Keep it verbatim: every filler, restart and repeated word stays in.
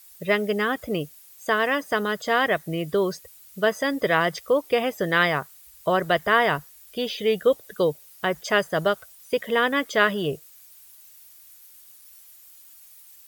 रंगनाथ ने, सारा समाचार अपने दोस्त, वसंतराज को कह सुनाया, और बताया, कि श्रीगुप्त को, अच्छा सबक सिखलाना चाहिए।